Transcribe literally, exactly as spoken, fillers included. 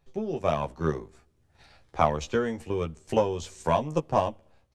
spool valve groove. Power steering fluid flows from the pump